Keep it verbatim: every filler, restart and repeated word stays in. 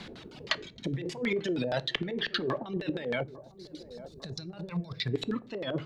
Before you do that, make sure under there there's another washer. If you look there,